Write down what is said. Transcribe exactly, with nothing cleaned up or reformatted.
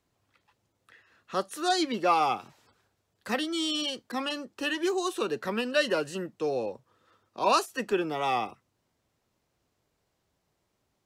発売日が仮に仮面テレビ放送で仮面ライダージンと合わせてくるなら